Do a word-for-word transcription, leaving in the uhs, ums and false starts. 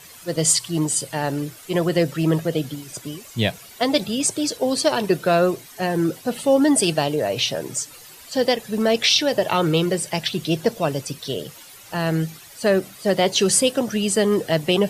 with the schemes, um, you know, with the agreement with the D S Ps. Yeah. And the D S Ps also undergo um, performance evaluations so that we make sure that our members actually get the quality care. Um, so, so that's your second reason, uh, benefit.